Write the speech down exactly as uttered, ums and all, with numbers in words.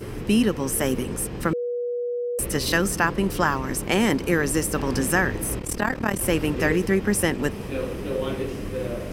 Beatable savings, from to show-stopping flowers and irresistible desserts. Start by saving thirty-three percent with